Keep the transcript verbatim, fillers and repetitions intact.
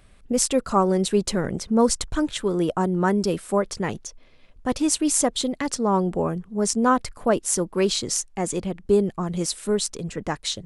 Mister Collins returned most punctually on Monday fortnight, but his reception at Longbourn was not quite so gracious as it had been on his first introduction.